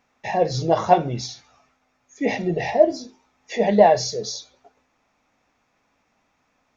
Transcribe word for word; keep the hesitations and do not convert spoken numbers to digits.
Ḥerzen axxam-is, fiḥel lḥerz, fiḥel aɛessas.